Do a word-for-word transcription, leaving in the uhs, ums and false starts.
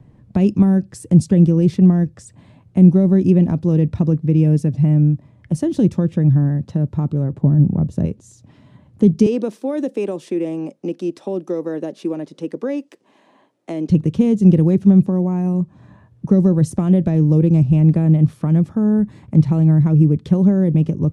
bite marks and strangulation marks, and Grover even uploaded public videos of him essentially torturing her to popular porn websites. The day before the fatal shooting, Nikki told Grover that she wanted to take a break and take the kids and get away from him for a while. Grover responded by loading a handgun in front of her and telling her how he would kill her and make it look